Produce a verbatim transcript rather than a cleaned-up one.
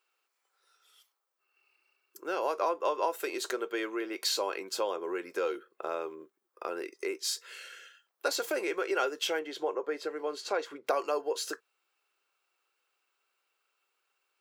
No, I, I, I think it's going to be a really exciting time. I really do. Um, and it, it's that's the thing. You know, the changes might not be to everyone's taste. We don't know what's to